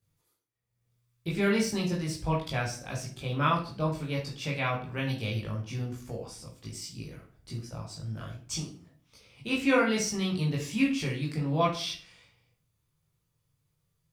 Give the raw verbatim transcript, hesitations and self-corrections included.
If you're listening to this podcast as it came out, don't forget to check out Renegade on June fourth of this year, two thousand nineteen. If you're listening in the future, you can watch